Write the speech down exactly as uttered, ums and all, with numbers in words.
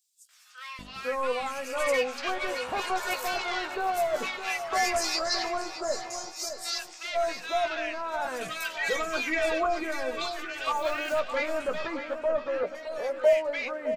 So I know wins it, Pepper the Pepper is good! Bowling Green wins it! seventy-nine! Demontier Wiggins followed it up and in to beat the buzzer, and Bowling Green